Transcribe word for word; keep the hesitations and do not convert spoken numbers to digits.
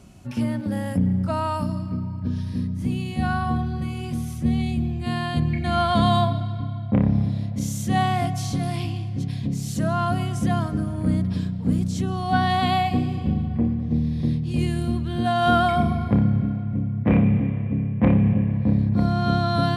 Can't let go. The only thing I know is sad change. It's always on the wind. Which way you blow?